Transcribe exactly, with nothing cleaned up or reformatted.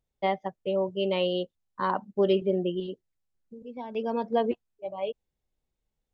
रह सकते हो कि नहीं आप पूरी जिंदगी, क्योंकि शादी का मतलब ही है भाई।